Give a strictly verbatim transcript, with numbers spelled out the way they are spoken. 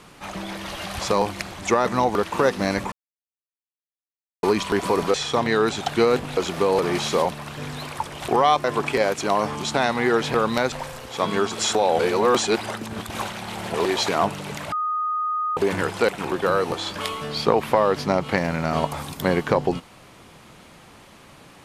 So driving over the creek, man, it at least three foot of it. Some years it's good visibility, so we're out for cats. You know, this time of year is hit or miss. Some years it's slow. They lure it, at least, you know, being here thick regardless. So far it's not panning out. Made a couple